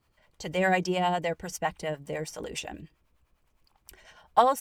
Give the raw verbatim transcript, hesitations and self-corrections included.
to their idea, their perspective, their solution. Also,